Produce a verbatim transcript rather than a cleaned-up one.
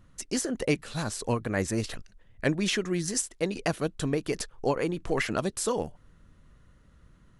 It isn't a class organization, and we should resist any effort to make it, or any portion of it, so.